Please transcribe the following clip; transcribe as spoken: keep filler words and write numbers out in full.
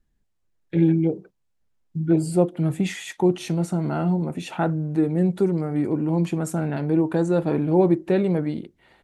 ال... بالظبط، مفيش كوتش مثلا معاهم، مفيش حد منتور ما بيقول لهمش مثلا اعملوا كذا، فاللي هو بالتالي ما بي